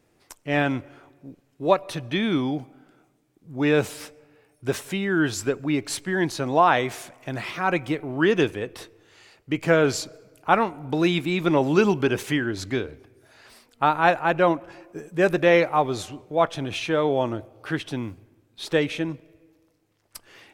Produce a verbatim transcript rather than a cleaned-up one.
and what to do with the fears that we experience in life and how to get rid of it, because I don't believe even a little bit of fear is good. I, I, I don't, the other day I was watching a show on a Christian station,